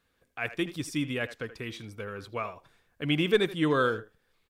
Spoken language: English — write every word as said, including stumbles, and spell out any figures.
I think you see the expectations there as well. I mean, even if you were